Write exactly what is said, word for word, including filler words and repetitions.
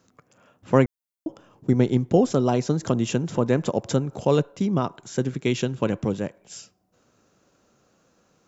For example, we may impose a licence condition for them to obtain Quality Mark certification for their projects